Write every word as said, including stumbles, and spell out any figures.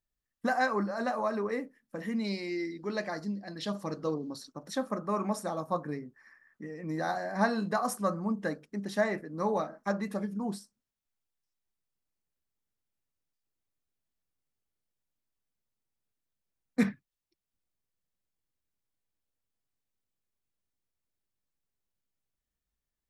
لا اقول لا وقالوا ايه فالحين يقول لك عايزين ان نشفر الدوري المصري. طب تشفر الدوري المصري على فجر ايه؟ يعني هل ده اصلا منتج انت شايف ان هو حد يدفع فيه فلوس؟